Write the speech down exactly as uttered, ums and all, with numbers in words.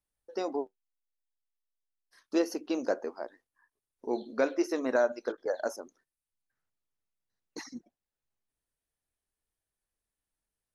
हो तो ये सिक्किम का त्योहार है। वो गलती से मेरा निकल गया असम।